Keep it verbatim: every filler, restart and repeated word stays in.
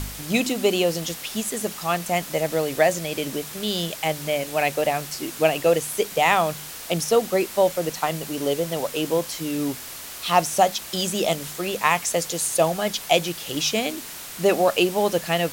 YouTube videos and just pieces of content that have really resonated with me. And then when I go down to, when I go to sit down, I'm so grateful for the time that we live in, that we're able to have such easy and free access to so much education, that we're able to kind of